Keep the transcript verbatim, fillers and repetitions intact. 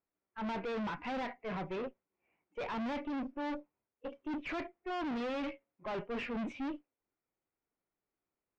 আমাদের মাথায় রাখতে হবে যে আমরা কিন্তু একটি ছোট্ট মেয়ের গল্প শুনছি,